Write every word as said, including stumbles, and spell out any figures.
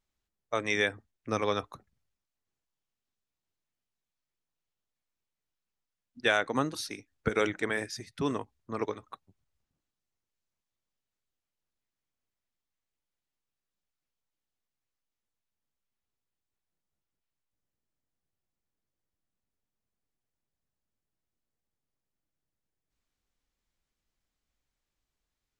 No, ni idea, no lo conozco. Ya, Comando sí, pero el que me decís tú no, no lo conozco.